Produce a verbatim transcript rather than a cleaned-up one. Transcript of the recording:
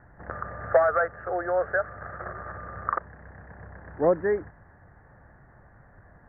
Five eight's all yours, yeah? Roger.